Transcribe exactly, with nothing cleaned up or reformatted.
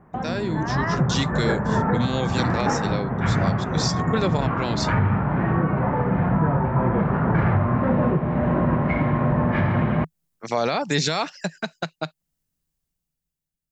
taille ou tu, tu te dis que le moment viendra, c'est là où tout sera? Parce que ce serait cool d'avoir un plan aussi. Voilà, déjà.